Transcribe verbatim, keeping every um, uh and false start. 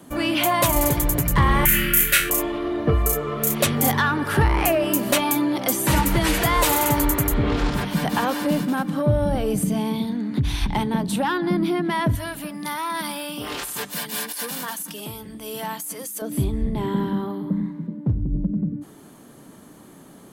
We had, I, I'm craving something bad. I'll pick my poison, and I drown in him every night. Slipping into my skin, the ice is so thin now.